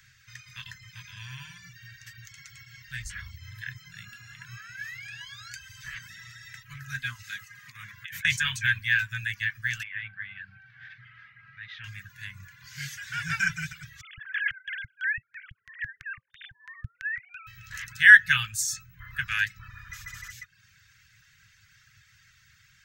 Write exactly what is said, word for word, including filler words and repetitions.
Thanks, Al. Okay, thank you. What if they don't? They put on a if they don't, then yeah, then they get really angry and they show me the ping. Here it comes. Goodbye.